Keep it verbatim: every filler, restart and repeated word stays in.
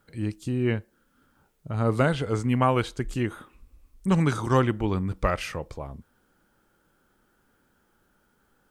які, знаєш, знімались в таких... Ну, в них ролі були не першого плану.